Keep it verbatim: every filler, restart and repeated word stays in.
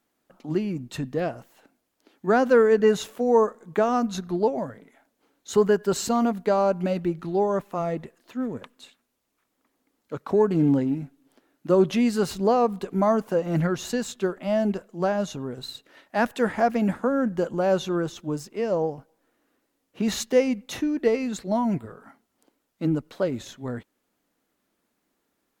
lead to death. Rather, it is for God's glory, so that the Son of God may be glorified through it. Accordingly, though Jesus loved Martha and her sister and Lazarus, after having heard that Lazarus was ill, he stayed two days longer in the place where